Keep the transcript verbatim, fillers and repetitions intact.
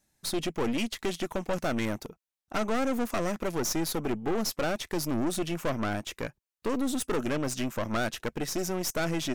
curso de políticas de comportamento. Agora eu vou falar para você sobre boas práticas no uso de informática. Todos os programas de informática precisam estar registrados